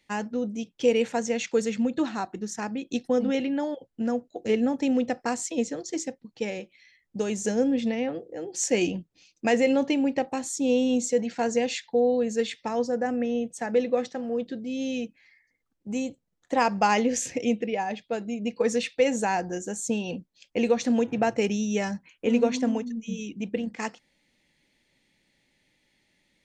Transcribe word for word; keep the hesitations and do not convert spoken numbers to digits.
de querer fazer as coisas muito rápido, sabe? E quando ele não, não, ele não tem muita paciência, eu não sei se é porque é dois anos, né? Eu, eu não sei. Mas ele não tem muita paciência de fazer as coisas pausadamente, sabe? Ele gosta muito de, de trabalhos, entre aspas, de, de coisas pesadas, assim. Ele gosta muito de bateria, ele gosta muito Hum. de, de brincar